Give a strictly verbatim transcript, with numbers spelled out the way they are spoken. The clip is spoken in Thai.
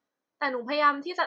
แต่หนูพยายามที่จะ